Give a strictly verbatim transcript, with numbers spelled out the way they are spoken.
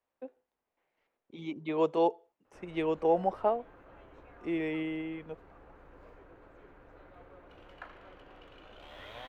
Y llegó todo, sí, llegó todo mojado. Y no,